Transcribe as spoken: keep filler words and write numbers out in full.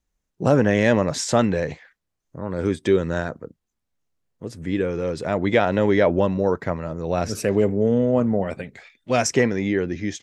eleven a.m. on a Sunday. I don't know who's doing that, but let's veto those. Uh, we got, I know we got one more coming up. The last, let's say we have one more, I think. Last game of the year, the Houston